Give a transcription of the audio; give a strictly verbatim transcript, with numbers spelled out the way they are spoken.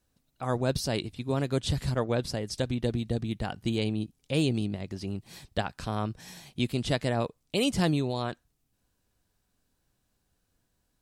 our website, if you want to go check out our website, it's w w w dot the a m e magazine dot com. You can check it out anytime you want.